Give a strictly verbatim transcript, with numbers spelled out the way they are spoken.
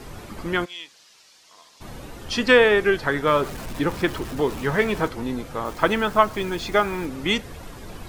분명히 취재를 자기가 이렇게 도, 뭐 여행이 다 돈이니까 다니면서 할 수 있는 시간 및